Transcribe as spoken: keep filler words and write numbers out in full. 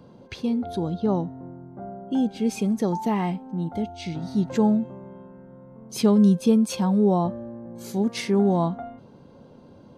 偏左右，一直行走在你的旨意中。求你坚强我，扶持我，